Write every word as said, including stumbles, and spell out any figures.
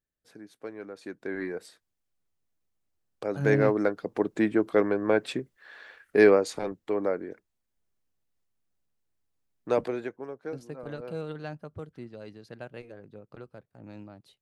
Serie española, Siete Vidas. Paz Vega, Eh, Blanca Portillo, Carmen Machi, Eva Santolaria. No, pero yo creo que... Usted No, coloque Blanca Portillo, ahí yo se la regalo, yo voy a colocar Carmen Machi.